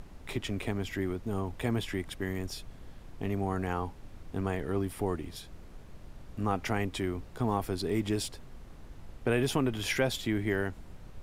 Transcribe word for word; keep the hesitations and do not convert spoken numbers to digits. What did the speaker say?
kitchen chemistry with no chemistry experience anymore now in my early forties. I'm not trying to come off as ageist, but I just wanted to stress to you here